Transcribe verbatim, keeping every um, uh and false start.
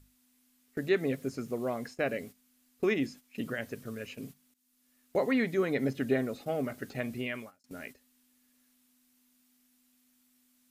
Forgive me if this is the wrong setting. Please, she granted permission. What were you doing at Mister Daniels' home after ten p m last night?